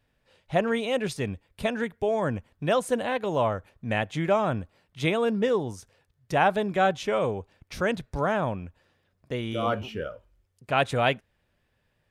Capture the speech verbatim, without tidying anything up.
Henry Anderson, Kendrick Bourne, Nelson Aguilar, Matt Judon, Jalen Mills, Davin Godchaux, Trent Brown. They Godchaux. Godchaux. I